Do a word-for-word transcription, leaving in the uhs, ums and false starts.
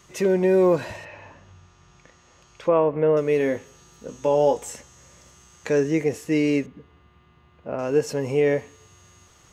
Two new twelve millimeter bolts, because you can see uh, this one here